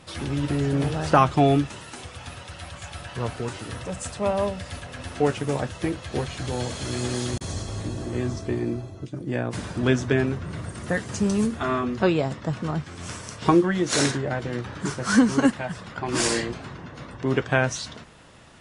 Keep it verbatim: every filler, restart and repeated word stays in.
Sweden, eleven. Stockholm. Love Portugal. That's twelve. Portugal. I think Portugal is Lisbon. Yeah, Lisbon. Thirteen. Um, oh yeah, definitely. Hungary is going to be either Budapest, Hungary, Budapest,